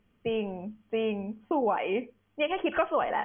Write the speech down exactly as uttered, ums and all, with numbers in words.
จริงจริงสวยเนี่ยแค่คิดก็สวยแล้ว